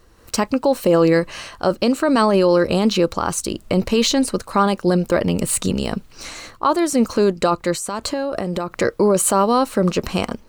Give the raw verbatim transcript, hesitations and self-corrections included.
technical failure of inframalleolar angioplasty in patients with chronic limb-threatening ischemia. Authors include Doctor Sato and Doctor Urasawa from Japan.